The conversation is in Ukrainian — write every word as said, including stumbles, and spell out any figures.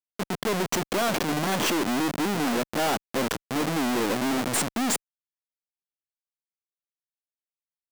таке відчуття, що наче людина, яка